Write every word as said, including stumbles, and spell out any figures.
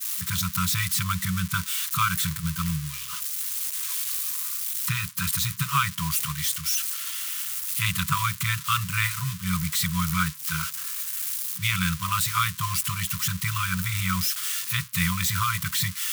tuhatyhdeksänsataaseitsemänkymmentä–kahdeksankymmentäluvuilla. Teet tästä sitten aitoustodistus. Ei tätä oikein Andrei Rublioviksi voi väittää. Mieleen palasi aitoustodistuksen tilaajan vihjaus, ettei olisi haitaksi,